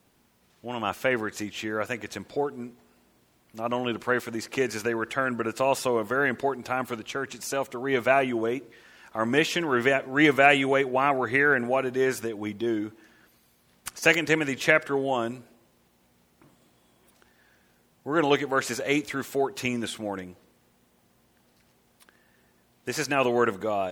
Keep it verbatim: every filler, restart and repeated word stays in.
one of my favorites each year. I think it's important not only to pray for these kids as they return, but it's also a very important time for the church itself to reevaluate our mission, re- reevaluate why we're here and what it is that we do. Second Timothy chapter one, we're going to look at verses eight through fourteen this morning. This is now the Word of God.